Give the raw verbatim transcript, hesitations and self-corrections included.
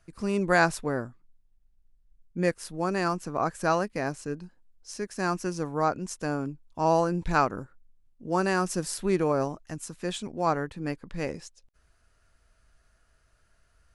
To clean brassware, mix one ounce of oxalic acid, six ounces of rotten stone, all in powder, one ounce of sweet oil, and sufficient water to make a paste.